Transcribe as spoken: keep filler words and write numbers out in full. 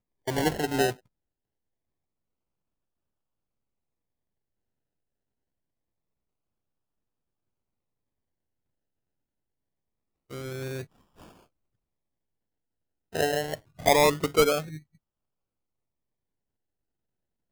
لما نخرج ليه؟ حرام كنت